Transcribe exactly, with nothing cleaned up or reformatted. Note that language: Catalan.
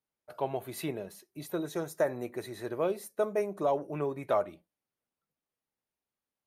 Com oficines, instal·lacions tècniques i serveis, també inclou un auditori.